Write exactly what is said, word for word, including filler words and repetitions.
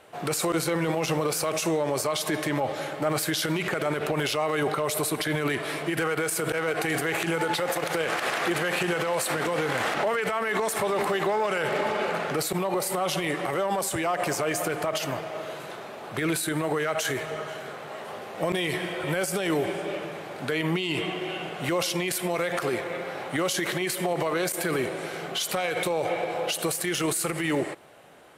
da svoju zemlju možemo da sačuvamo, zaštitimo, da nas više nikada ne ponižavaju kao što su činili i devedeset devete i dve hiljade četvrte i dve hiljade osme godine. Ovi dame i gospodo koji govore da su mnogo snažniji, a veoma su jaki, zaista je tačno. Bili su i mnogo jači. Oni ne znaju da im mi još nismo rekli, još ih nismo obavestili šta je to što stiže u Srbiju.